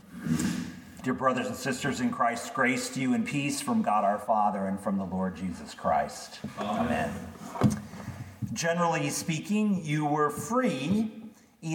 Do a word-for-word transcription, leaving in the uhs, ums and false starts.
Dear brothers and sisters in Christ, grace to you and peace from God our Father and from the Lord Jesus Christ. Amen. Amen. Generally speaking, you were free